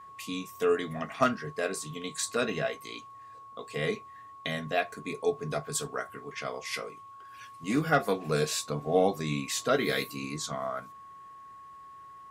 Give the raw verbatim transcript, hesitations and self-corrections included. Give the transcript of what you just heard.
P thirty-one hundred. That is a unique study I D, okay? And that could be opened up as a record, which I will show you. You have a list of all the study I Ds on